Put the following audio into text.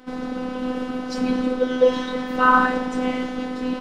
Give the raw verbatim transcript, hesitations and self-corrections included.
two, five, ten, fifteen,